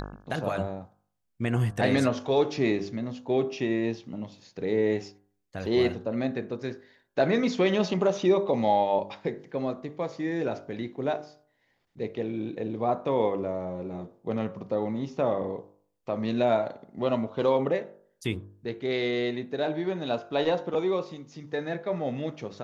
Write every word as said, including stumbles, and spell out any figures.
O Tal cual. sea, Menos hay estrés, menos coches, menos coches, menos estrés. tal Sí, cual. totalmente. Entonces, también mi sueño siempre ha sido como, como tipo así de las películas, de que el, el vato, la, la, bueno, el protagonista o también la, bueno, mujer o hombre, Sí. de que literal viven en las playas, pero digo, sin, sin tener como mucho,